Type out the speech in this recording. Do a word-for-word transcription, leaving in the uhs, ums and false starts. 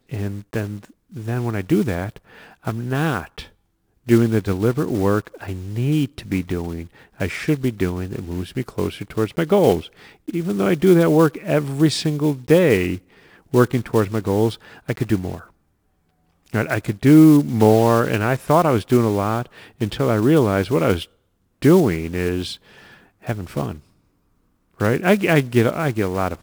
And then, then when I do that, I'm not doing the deliberate work I need to be doing, I should be doing, that moves me closer towards my goals. Even though I do that work every single day, working towards my goals, I could do more. Right? I could do more, and I thought I was doing a lot until I realized what I was doing is having fun. Right? I, I get I get a lot of